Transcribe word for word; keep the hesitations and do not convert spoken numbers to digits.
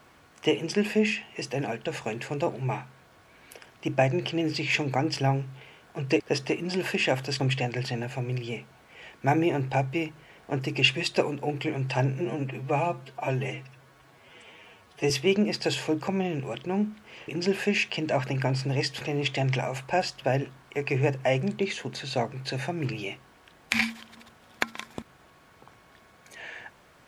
Der Inselfisch ist ein alter Freund von der Oma. Die beiden kennen sich schon ganz lang und das ist der Inselfisch auf das Sternl seiner Familie. Mami und Papi und die Geschwister und Onkel und Tanten und überhaupt alle. Deswegen ist das vollkommen in Ordnung. Der Inselfisch kennt auch den ganzen Rest von den Sternl aufpasst, weil er gehört eigentlich sozusagen zur Familie.